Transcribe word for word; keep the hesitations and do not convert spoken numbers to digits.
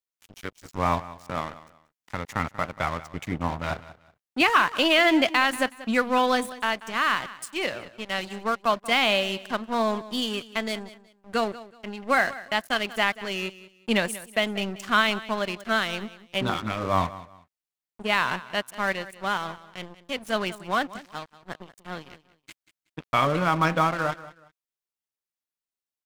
relationships as well. So kind of trying to find a balance between all that. Yeah, and as a, your role as a dad too. You know, you work all day, come home, eat, and then go and you work. That's not exactly, you know, spending time, quality time. And no, not at all. Yeah, that's hard as well. And kids always want to help, let me tell you. Oh, yeah, my daughter